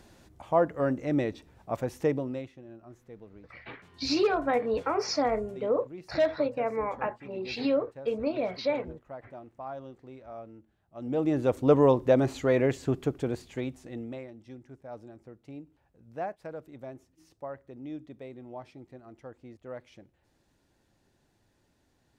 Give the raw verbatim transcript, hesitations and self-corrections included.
hard-earned image of a stable nation in an unstable region. Giovanni Ansaldo, très fréquemment appelé Gio, est né à Gênes. Crackdown violently on, on millions of liberal demonstrators who took to the streets in May and June two thousand thirteen. That set of events sparked a new debate in Washington on Turkey's direction.